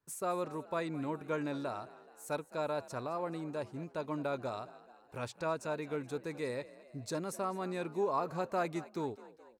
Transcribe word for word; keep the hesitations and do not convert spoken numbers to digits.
ಸಾವಿರ್ ರೂಪಾಯಿ ನೋಟ್ಗಳ್ನೆಲ್ಲ ಸರ್ಕಾರ ಚಲಾವಣೆಯಿಂದ ಹಿಂತಗೊಂಡಾಗ ಭ್ರಷ್ಟಾಚಾರಿಗಳ್ ಜೊತೆಗೆ ಜನಸಾಮಾನ್ಯರ್ಗೂ ಆಘಾತ ಆಗಿತ್ತು.